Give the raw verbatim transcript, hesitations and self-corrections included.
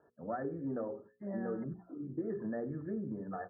And why you, you know, yeah. you know, you eat this and now you vegan. Like,